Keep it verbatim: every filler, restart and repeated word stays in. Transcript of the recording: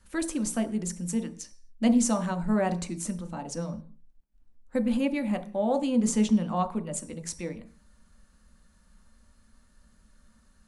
First he was slightly disconcerted. Then he saw how her attitude simplified his own. Her behavior had all the indecision and awkwardness of inexperience.